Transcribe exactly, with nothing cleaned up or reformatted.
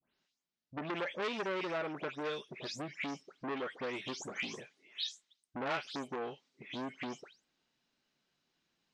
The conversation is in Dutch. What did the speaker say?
De nummer één reden waarom ik dat wil is dat YouTube nummer twee zoekmachine. Naast Google is YouTube